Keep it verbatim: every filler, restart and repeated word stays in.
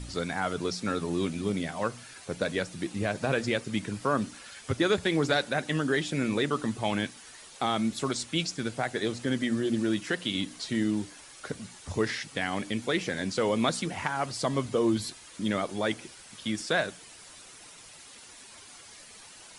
an avid listener of the Loonie Hour, but that has to be yeah, that has yet to be confirmed. But the other thing was that that immigration and labor component um, sort of speaks to the fact that it was going to be really, really tricky to push down inflation. And so unless you have some of those, you know, like Keith said,